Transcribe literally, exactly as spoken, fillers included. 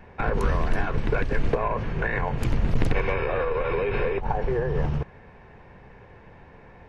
I will have second thoughts now. I hear you.